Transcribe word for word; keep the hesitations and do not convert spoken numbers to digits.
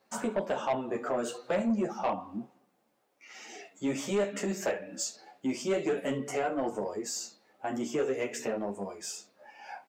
ask people to hum because when you hum, you hear two things. You hear your internal voice and you hear the external voice.